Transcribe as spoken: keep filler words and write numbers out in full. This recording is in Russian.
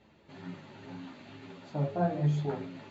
Сорта межслой.